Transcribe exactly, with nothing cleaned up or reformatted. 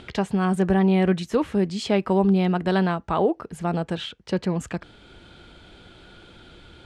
Czas na zebranie rodziców. Dzisiaj koło mnie Magdalena Pałuk, zwana też ciocią z kak...